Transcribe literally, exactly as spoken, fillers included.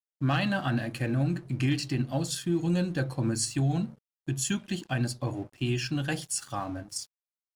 Meine Anerkennung gilt den Ausführungen der Kommission bezüglich eines europäischen Rechtsrahmens.